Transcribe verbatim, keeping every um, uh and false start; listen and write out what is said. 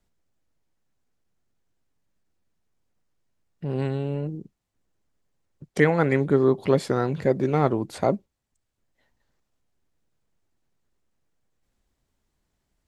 Hum, tem um anime que eu tô colecionando que é de Naruto, sabe?